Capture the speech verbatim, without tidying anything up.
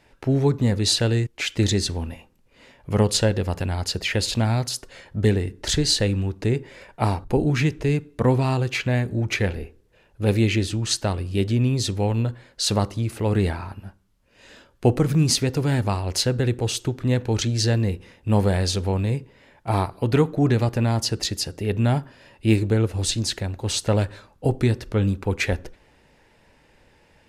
Původně visely čtyři zvony. V roce devatenáct set šestnáct byly tři sejmuty a použity pro válečné účely. Ve věži zůstal jediný zvon svatý Florián. Po první světové válce byly postupně pořízeny nové zvony a od roku devatenáct set třicet jedna jich byl v hosínském kostele opět plný počet.